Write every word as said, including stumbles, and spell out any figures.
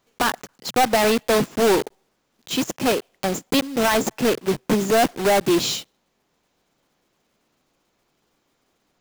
but strawberry tofu, cheesecake, and steamed rice cake with preserved radish.